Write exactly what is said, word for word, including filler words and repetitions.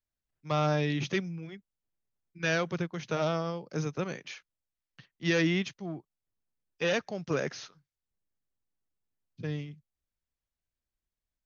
Mas tem muito neopentecostal, exatamente. E aí, tipo, é complexo. Tem.